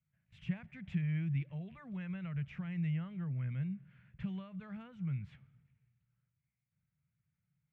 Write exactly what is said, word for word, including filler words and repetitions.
Chapter two, the older women are to train the younger women to love their husbands.